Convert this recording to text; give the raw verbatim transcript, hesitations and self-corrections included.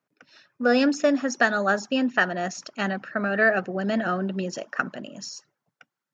Williamson has been a lesbian feminist and a promoter of women-owned music companies.